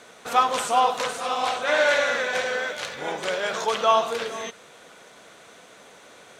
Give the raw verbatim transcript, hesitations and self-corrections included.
فهم و صاف و ساده موقع خداحافظی